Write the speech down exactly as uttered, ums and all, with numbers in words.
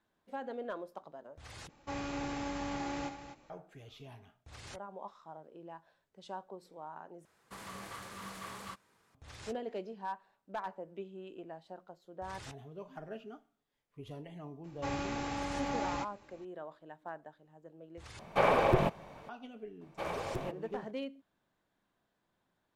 الاستفادة منها مستقبلا. في أشياءنا صراع مؤخرا إلى تشاكس ونزاع. هنالك جهة بعثت به إلى شرق السودان. نحن دوك حرجنا في شان نحن نقول ده في صراعات كبيرة وخلافات داخل هذا المجلس. يعني ده تهديد